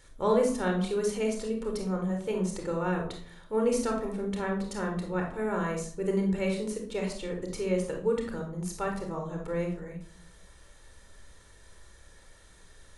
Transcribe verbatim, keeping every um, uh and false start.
All this time she was hastily putting on her things to go out, only stopping from time to time to wipe her eyes with an impatient gesture at the tears that would come in spite of all her bravery.